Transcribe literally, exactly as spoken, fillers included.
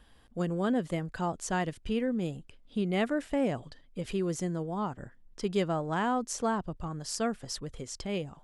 When one of them caught sight of Peter Mink, he never failed, if he was in the water, to give a loud slap upon the surface with his tail.